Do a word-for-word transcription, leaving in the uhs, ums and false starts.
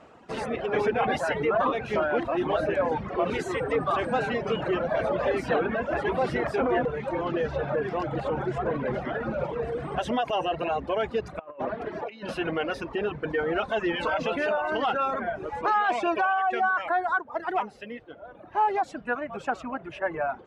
اش ما تهضر الهضره كيتقرا ينسى المناس سنتين باللي الى قادرين عشرة اه شنو يا اخي اربع سنين ها يا سيدي ريدو شاشي ودو شايا